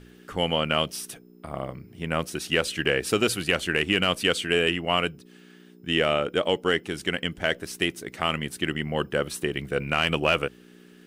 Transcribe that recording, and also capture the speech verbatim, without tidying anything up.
Cuomo announced um, he announced this yesterday. So this was yesterday. He announced yesterday that he wanted the uh, the outbreak is going to impact the state's economy. It's going to be more devastating than nine eleven.